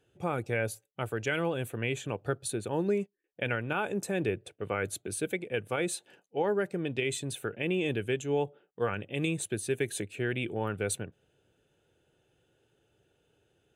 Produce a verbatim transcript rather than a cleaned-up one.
Podcasts are for general informational purposes only and are not intended to provide specific advice or recommendations for any individual or on any specific security or investment.